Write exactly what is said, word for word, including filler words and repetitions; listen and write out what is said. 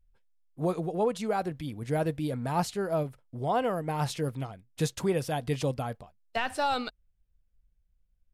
What, what would you rather be? Would you rather be a master of one or a master of none? Just tweet us at Digital Dive Pod. That's um